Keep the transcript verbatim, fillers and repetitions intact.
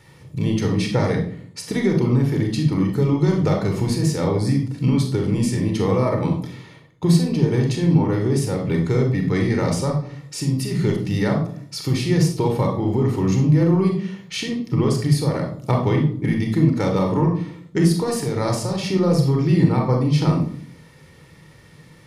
Nici o mișcare. Strigătul nefericitului călugăr, dacă fusese auzit, nu stârnise nicio alarmă. Cu sânge rece, Moreve se aplecă, pipăi rasa, simți hârtia, sfâșie stofa cu vârful jungherului și luă scrisoarea. Apoi, ridicând cadavrul, îi scoase rasa și l-a zvârli în apa din șan.